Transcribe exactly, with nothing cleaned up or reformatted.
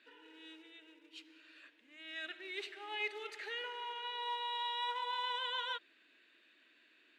Ehrlichkeit und Klar